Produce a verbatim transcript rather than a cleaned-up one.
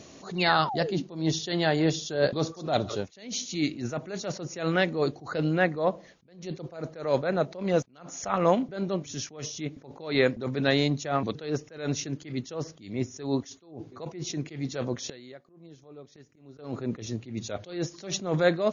kuchnia, jakieś pomieszczenia jeszcze gospodarcze. W części zaplecza socjalnego i kuchennego będzie to parterowe, natomiast nad salą będą w przyszłości pokoje do wynajęcia, bo to jest teren Sienkiewiczowski, miejsce chrztu, kopiec Sienkiewicza w Okrzei, jak również w Wolę Okrzejskie Muzeum Henryka Sienkiewicza. To jest coś nowego.